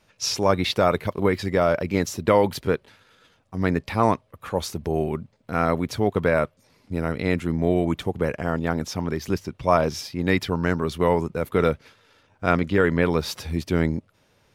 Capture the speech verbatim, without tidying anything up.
sluggish start a couple of weeks ago against the Dogs, but I mean, the talent across the board. Uh, we talk about, you know, Andrew Moore, we talk about Aaron Young and some of these listed players. You need to remember as well that they've got a um, a Gary medalist who's doing